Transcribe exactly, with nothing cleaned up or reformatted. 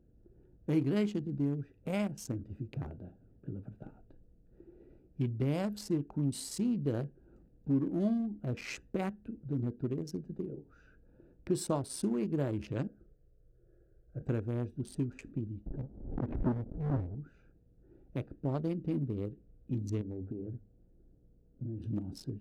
A Igreja de Deus é santificada pela verdade e deve ser conhecida por um aspecto da natureza de Deus que só sua Igreja, através do seu Espírito, o Espírito de Deus, é que pode entender e desenvolver nas nossas